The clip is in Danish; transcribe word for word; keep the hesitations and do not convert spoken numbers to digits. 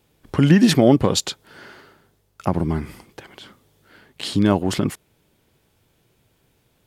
Politisk morgenpost. Abonnement. Dammit. Kina og Rusland.